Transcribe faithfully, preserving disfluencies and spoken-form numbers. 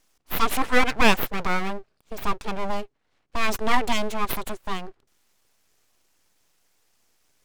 Set your heart at rest, my darling, he said tenderly. There is no danger of such a thing.